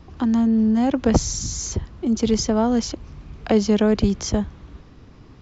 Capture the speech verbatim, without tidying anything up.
Ананербе интересовалась озеро Рица.